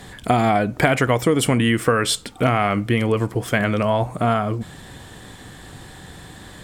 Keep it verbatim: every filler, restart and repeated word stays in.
Uh, Patrick, I'll throw this one to you first, uh, being a Liverpool fan and all. Uh,